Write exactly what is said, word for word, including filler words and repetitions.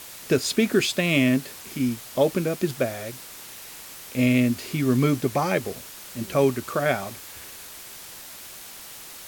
the speaker stand, he opened up his bag and he removed a Bible and told the crowd,